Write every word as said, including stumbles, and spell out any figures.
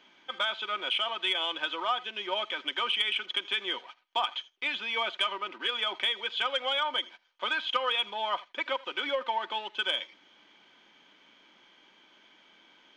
Ambassador Neshala Dion has arrived in New York as negotiations continue. But is the U S government really okay with selling Wyoming? For this story and more, pick up the New York Oracle today.